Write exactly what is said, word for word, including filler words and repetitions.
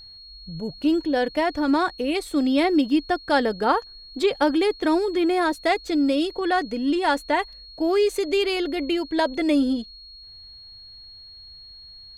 Booking क्लर्कै थमां एह् सुनियै मिगी धक्का लग्गा जे अगले त्र'ऊं दिनें आस्तै चेन्नई कोला दिल्ली आस्तै कोई सिद्धी रेलगड्डी उपलब्ध नेईं ही।